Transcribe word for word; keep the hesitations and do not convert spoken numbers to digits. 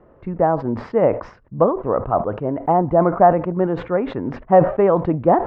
two thousand six, both Republican and Democratic administrations have failed to get